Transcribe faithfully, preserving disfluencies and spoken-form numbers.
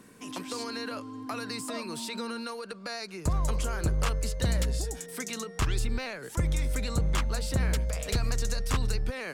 I'm throwing it up, all of these singles, she gonna know what the bag is. I'm trying to up your status. Freaky little bitch, she married. Freaky, freaky little bitch like Sharon. They got matching tattoos, they parent.